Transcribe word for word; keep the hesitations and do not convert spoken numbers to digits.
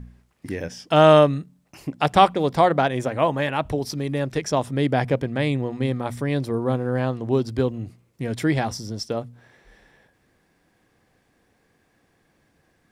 Yes. Um, I talked to Latard about it. He's like, oh, man, I pulled so many damn ticks off of me back up in Maine when me and my friends were running around in the woods building, you know, tree houses and stuff.